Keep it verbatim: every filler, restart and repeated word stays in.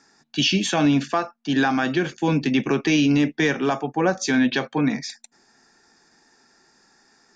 sono infatti la maggior fonte di proteine per la popolazione giapponese.